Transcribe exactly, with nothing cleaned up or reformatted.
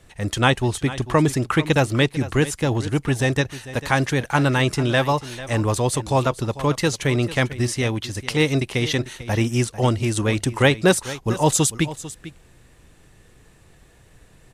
And tonight we'll speak to promising cricketers Matthew Britzker, who's represented the country at under nineteen level and was also called up to the Proteas training camp this year, which is a clear indication that he is on his way to greatness. We'll also speak